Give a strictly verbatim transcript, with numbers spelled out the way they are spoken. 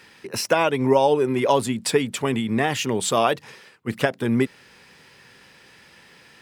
a starting role in the Aussie T twenty national side with captain Mitch